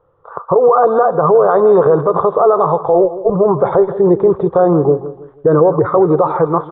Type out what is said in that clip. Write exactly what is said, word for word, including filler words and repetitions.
هو قال لا، ده هو يعني غلبان خلاص، قال انا هقاومهم بحيث انك انت تنجو. يعني هو بيحاول يضحي بنفسه